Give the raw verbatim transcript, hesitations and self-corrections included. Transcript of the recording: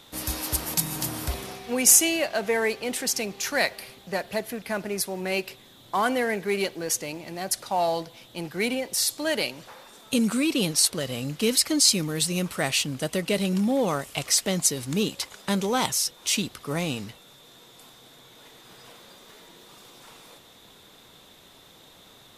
We see a very interesting trick that pet food companies will make on their ingredient listing, and that's called ingredient splitting. Ingredient splitting gives consumers the impression that they're getting more expensive meat and less cheap grain.